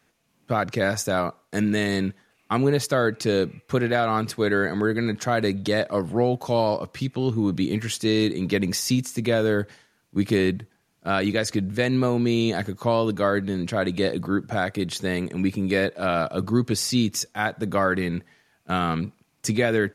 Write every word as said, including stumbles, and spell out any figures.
podcast out, and then I'm going to start to put it out on Twitter, and we're going to try to get a roll call of people who would be interested in getting seats together. We could, uh, you guys could Venmo me. I could call the Garden and try to get a group package thing, and we can get uh, a group of seats at the Garden um, together